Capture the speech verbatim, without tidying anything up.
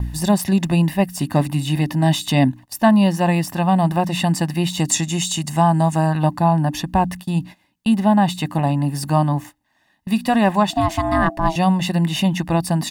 Wzrost liczby infekcji COVID dziewiętnaście. W stanie zarejestrowano dwa tysiące dwieście trzydzieści dwa nowe lokalne przypadki i dwanaście kolejnych zgonów. Wiktoria właśnie osiągnęła poziom siedemdziesiąt procent